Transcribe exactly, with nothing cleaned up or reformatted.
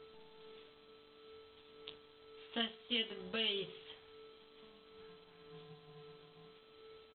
Сосед бейс.